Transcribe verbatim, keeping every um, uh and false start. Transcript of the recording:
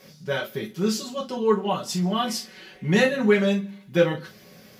that faith. This is what the Lord wants. He wants men and women that are